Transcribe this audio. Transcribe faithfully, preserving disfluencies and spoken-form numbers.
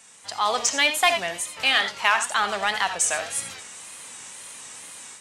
all of tonight's segments and past On the Run episodes.